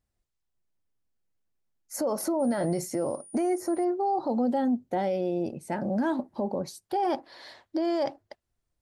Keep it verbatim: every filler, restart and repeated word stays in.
そう、そうなんですよ。で、それを保護団体さんが保護して、で、